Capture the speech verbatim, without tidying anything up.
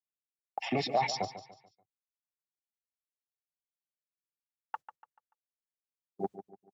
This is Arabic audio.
فلوس احسن.